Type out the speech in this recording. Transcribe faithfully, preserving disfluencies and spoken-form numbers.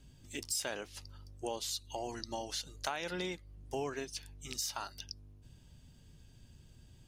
itself was almost entirely buried in sand.